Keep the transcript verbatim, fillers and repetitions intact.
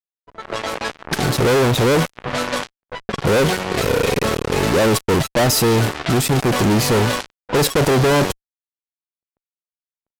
Vamos a ver, vamos a ver. A ver, eh, llaves por pase. Yo siempre utilizo tres cuatro dos.